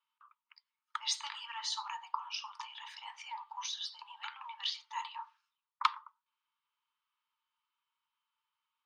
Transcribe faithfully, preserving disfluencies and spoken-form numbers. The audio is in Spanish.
Este libro es obra de consulta y referencia en cursos de nivel universitario.